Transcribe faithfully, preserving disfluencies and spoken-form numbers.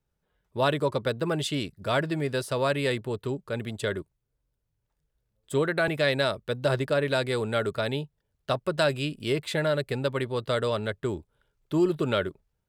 వారికొక పెద్దమనిషి గాడిదమీద సవారీ అయిపోతూ కనిపించాడు. చూడటానికాయన పెద్ద అధికారిలాగే ఉన్నాడు కాని తప్పతాగి ఏ క్షణాన కింద పడిపోతాడో అన్నట్టు తూలుతున్నాడు.